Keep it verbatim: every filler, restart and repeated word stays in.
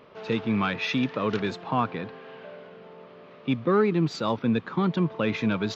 Taking my sheep out of his pocket, he buried himself in the contemplation of his